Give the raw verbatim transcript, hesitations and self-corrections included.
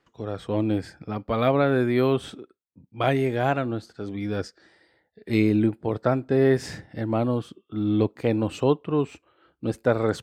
corazones. La palabra de Dios va a llegar a nuestras vidas. Y lo importante es, hermanos, lo que nosotros, nuestra respuesta